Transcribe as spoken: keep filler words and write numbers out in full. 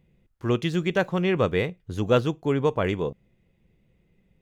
প্ৰতিযোগিতাখনিৰ বাবে যোগাযোগ কৰিব পাৰিব